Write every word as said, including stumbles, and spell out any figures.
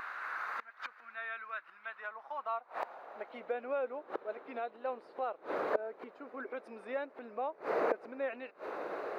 كما كتشوفوا هنايا الواد الماء ديالو خضر ما كيبان والو، ولكن هذا اللون الصفار كيتشوفوا الحوت مزيان في الماء، كنتمنى يعني